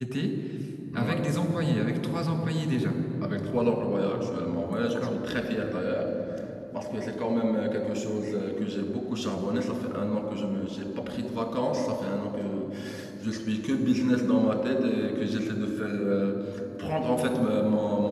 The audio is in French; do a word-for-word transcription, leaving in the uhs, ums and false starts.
avec des employés, avec trois employés déjà. Avec trois employés actuellement, ouais, je suis très fier d'ailleurs, parce que c'est quand même quelque chose que j'ai beaucoup charbonné. Ça fait un an que je n'ai pas pris de vacances, ça fait un an que je suis que business dans ma tête et que j'essaie de faire euh, prendre en fait mon,